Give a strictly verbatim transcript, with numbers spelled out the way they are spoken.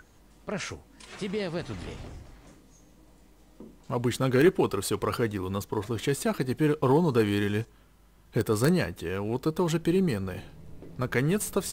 Прошу, тебе в эту дверь. Обычно Гарри Поттер все проходил у нас в прошлых частях, а теперь Рону доверили это занятие. Вот это уже перемены. Наконец-то все.